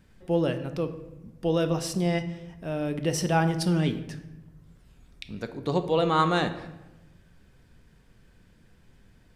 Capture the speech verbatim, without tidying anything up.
pole, na to pole vlastně, kde se dá něco najít? Tak u toho pole máme